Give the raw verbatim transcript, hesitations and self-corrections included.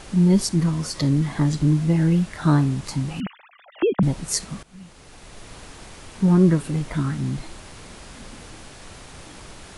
Miss Dalston has been very kind to me at school. Wonderfully kind.